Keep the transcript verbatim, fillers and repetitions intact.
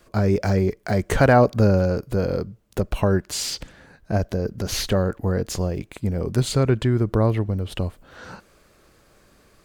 I I I cut out the the the parts at the the start where it's like, you know, this is how to do the browser window stuff.